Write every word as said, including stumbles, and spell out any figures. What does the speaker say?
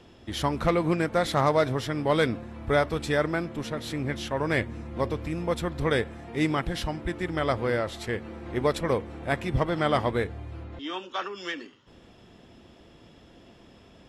সংখ্যালঘু নেতা শাহবাজ হোসেন বলেন, প্রয়াত চেয়ারম্যান তুষার সিংহের স্মরণে গত তিন বছর ধরে এই মাঠে সম্প্রীতির মেলা হয়ে আসছে। এবছরও একইভাবে মেলা হবে নিয়ম কানুন মেনে।